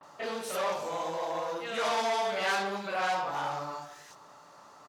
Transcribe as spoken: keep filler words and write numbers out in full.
Un solo yo me alumbraba